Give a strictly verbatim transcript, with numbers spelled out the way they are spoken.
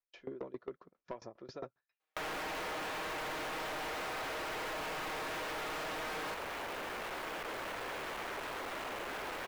tu veux, dans l'école, quoi. Enfin, c'est un peu ça.